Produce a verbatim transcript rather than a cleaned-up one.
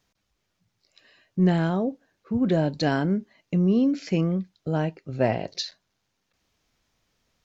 Now who'da done a mean thing like that?